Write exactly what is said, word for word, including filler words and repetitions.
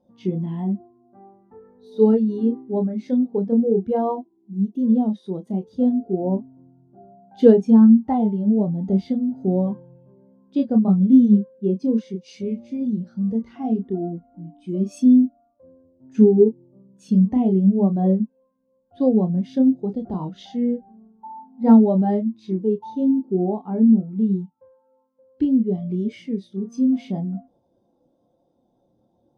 指南。所以我们生活的目标一定要锁在天国，这将带领我们的生活。这个猛力也就是持之以恒的态度与决心。主，请带领我们，做我们生活的导师，让我们只为天国而努力，并远离世俗精神。